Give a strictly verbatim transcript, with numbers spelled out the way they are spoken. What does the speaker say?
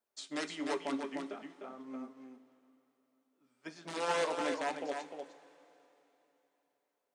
maybe you would want to do that. Um, this is more of an example of